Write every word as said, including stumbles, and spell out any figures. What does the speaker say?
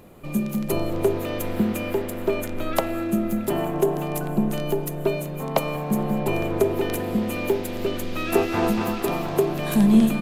Honey,